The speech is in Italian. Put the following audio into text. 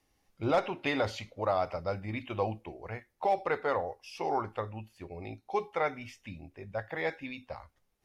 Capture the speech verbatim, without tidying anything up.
La tutela assicurata dal diritto d'autore copre però solo le traduzioni contraddistinte da creatività.